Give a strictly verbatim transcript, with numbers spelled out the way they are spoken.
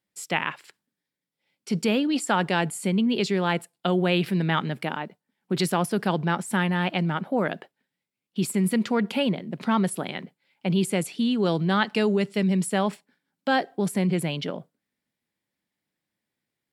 staff. Today we saw God sending the Israelites away from the mountain of God, which is also called Mount Sinai and Mount Horeb. He sends them toward Canaan, the promised land, and he says he will not go with them himself, but will send his angel.